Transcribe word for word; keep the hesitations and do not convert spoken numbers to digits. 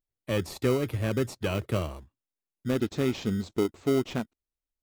at stoic habits dot com. Meditations Book four Chapter